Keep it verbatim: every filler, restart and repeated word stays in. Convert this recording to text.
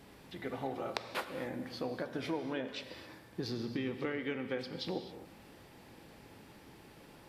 to get a hold of. And so I got this little wrench. This is to be a very good investment. It's a little